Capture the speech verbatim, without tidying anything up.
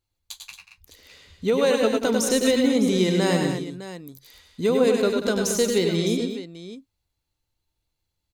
Yoweri Kaguta Museveni ndiye nani? Yoweri Kaguta Museveni